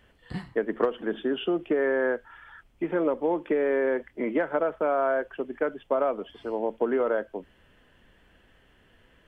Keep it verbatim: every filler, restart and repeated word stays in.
για την πρόσκλησή σου και ήθελα να πω και για χαρά στα εξωτικά της παράδοσης. Έχω πολύ ωραία εκπομπή.